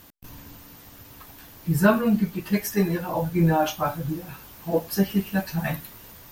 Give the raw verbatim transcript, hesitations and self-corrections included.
Die Sammlung gibt die Texte in ihrer Originalsprache wieder, hauptsächlich Latein.